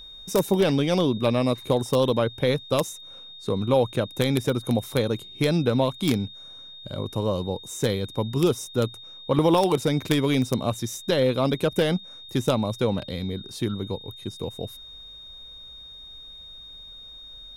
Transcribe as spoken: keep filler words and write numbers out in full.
Så förändringar nu, bland annat Carl Söderberg petas. Som lagkapten istället kommer Fredrik Händemark in och tar över C ett på bröstet. Oliver Lauritsen kliver in som assisterande kapten tillsammans då med Emil Sylvegård och Kristoffer